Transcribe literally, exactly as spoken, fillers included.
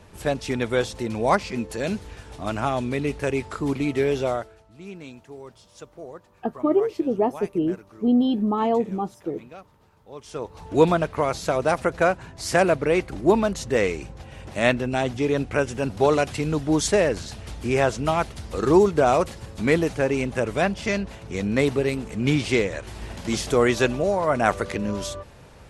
Defense University in Washington on how military coup leaders are leaning towards support. According to the recipe, we need mild mustard. Also, women across South Africa celebrate Women's Day. And the Nigerian President Bola Tinubu says he has not ruled out military intervention in neighboring Niger. These stories and more on Africa News